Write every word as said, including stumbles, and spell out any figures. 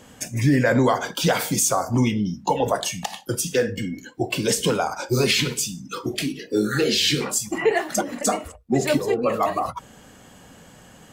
Dieu est la noire. Qui a fait ça? Noémie. Comment vas-tu? Un petit L deux. Ok, reste là. Reste gentil. Ok, reste gentil. Ok, on va là-bas.